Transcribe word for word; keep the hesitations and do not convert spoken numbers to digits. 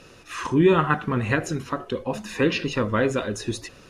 Früher hat man Herzinfarkte oft fälschlicherweise als Hysterie